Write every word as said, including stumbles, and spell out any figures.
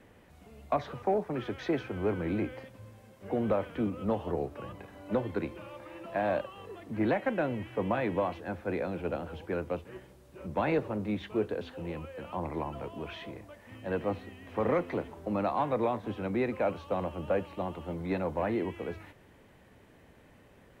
Als gevolg van het succes van Hoor My Lied, kon daartoe nog rolprente, nog drie. Uh, die lekker ding vir my was, en vir die ouens wat daar gespeel het, was, baie van die skote is geneem in ander lande oorsee. En het was verrukkelijk om in een ander land, soos in Amerika te staan, of in Duitsland, of in Wien, of waar jy ook al is,